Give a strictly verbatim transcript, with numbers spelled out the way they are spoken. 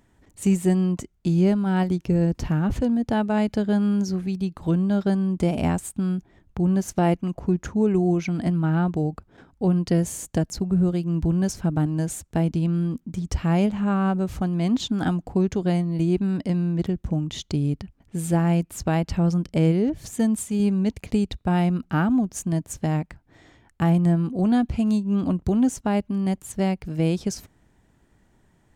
Sie sind ehemalige Tafelmitarbeiterin sowie die Gründerin der ersten bundesweiten Kulturlogen in Marburg und des dazugehörigen Bundesverbandes, bei dem die Teilhabe von Menschen am kulturellen Leben im Mittelpunkt steht. Seit zweitausendelf sind sie Mitglied beim Armutsnetzwerk, einem unabhängigen und bundesweiten Netzwerk, welches